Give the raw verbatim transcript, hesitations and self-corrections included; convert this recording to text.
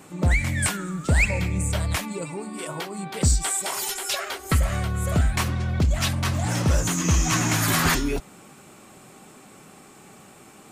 من تو این گرما میزنم یه هو یه هوی بشی سر